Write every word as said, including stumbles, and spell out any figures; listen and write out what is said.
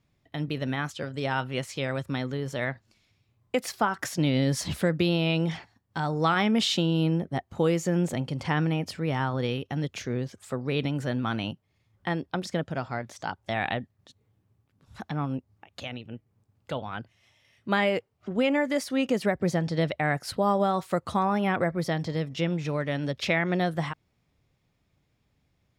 and be the master of the obvious here with my loser. It's Fox News for being a lie machine that poisons and contaminates reality and the truth for ratings and money. And I'm just going to put a hard stop there. I, I don't, I can't even go on. My winner this week is Representative Eric Swalwell for calling out Representative Jim Jordan, the chairman of the House.